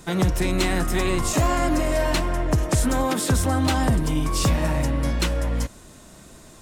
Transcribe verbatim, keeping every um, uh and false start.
Аня, ты не отвечай мне, снова все сломаю нечаянно.